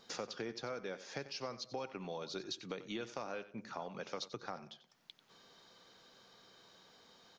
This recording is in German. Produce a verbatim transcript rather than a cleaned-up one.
Vertreter der Fettschwanz-Beutelmäuse ist über ihr Verhalten kaum etwas bekannt.